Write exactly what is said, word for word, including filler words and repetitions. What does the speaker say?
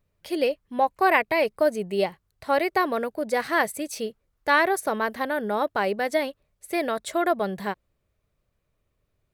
ଖିଲେ ମକରାଟା ଏକଜିଦିଆ, ଥରେ ତା ମନକୁ ଯାହା ଆସିଛି, ତାର ସମାଧାନ ନ ପାଇବା ଯାଏଁ ସେ ନଛୋଡ଼ ବନ୍ଧା ।